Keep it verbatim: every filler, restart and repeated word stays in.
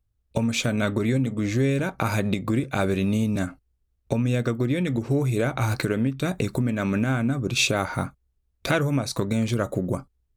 Omushana guriyo nigujwera aha diguri abiri n'ina. Omuyaga guriyo niguhuhira aha kilomita ikumi na munaana buri shaaha. Tihariho masiko g'enjura kugwa.